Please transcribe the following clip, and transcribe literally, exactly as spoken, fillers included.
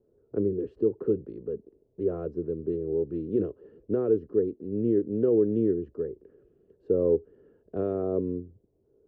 I mean, there still could be, but the odds of them being will be, you know, not as great, near nowhere near as great. So, um,